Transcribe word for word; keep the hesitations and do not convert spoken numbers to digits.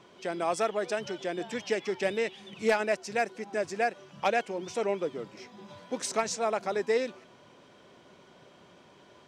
Kendi Azerbaycan kökenli, Türkiye kökenli ihanetçiler, fitneciler alet olmuşlar, onu da gördük. Bu kıskançlıkla alakalı değil.